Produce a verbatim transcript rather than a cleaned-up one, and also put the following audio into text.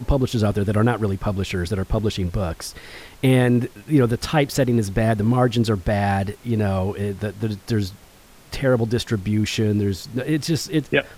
publishers out there that are not really publishers, that are publishing books. And, you know, the typesetting is bad. The margins are bad. You know, it, the, the, there's terrible distribution. There's, it's just, it, yep.